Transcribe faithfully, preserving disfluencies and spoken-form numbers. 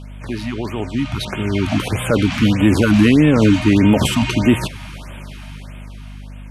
Plaisir aujourd'hui parce que on fait ça depuis des années, euh, des morceaux qui défilent.